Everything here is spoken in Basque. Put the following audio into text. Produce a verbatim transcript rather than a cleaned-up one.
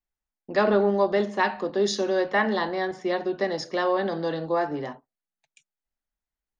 Gaur egungo beltzak kotoi-soroetan lanean ziharduten esklaboen ondorengoak dira.